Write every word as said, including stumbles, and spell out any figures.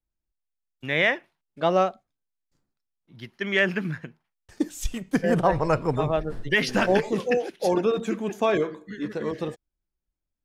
Neye? Gala. Gittim geldim ben. Siktir git amına koyayım. beş dakika. Orada da Türk mutfağı yok. O taraf